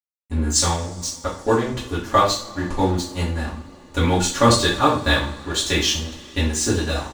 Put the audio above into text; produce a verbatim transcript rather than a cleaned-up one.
in the zones according to the trust reposed in them. The most trusted of them were stationed in the citadel.